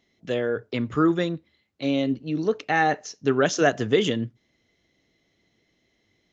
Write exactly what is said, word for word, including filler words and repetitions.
They're improving. And you look at the rest of that division,